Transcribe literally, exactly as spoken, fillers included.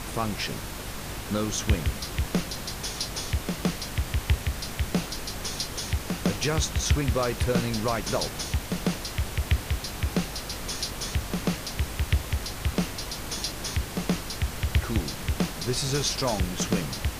Function. No swings. Adjust swing by turning right knob. Cool. This is a strong swing.